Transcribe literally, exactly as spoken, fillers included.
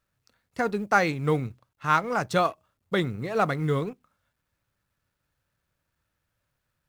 Theo tiếng Tày, nùng, háng là chợ, pỉnh nghĩa là bánh nướng.